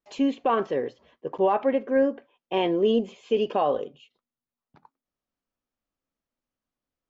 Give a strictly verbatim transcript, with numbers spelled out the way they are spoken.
two sponsors, the Cooperative Group and Leeds City College.